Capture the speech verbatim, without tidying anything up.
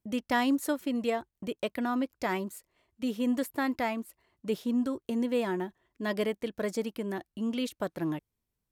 The times of India, the economic times, the Hindustan times, the Hindu എന്നിവയാണ് നഗരത്തിൽ പ്രചരിക്കുന്ന English പത്രങ്ങൾ.